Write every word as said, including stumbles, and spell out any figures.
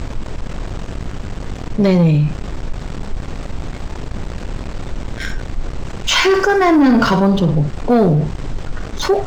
네네. 최근에는 가본 적 없고, 소,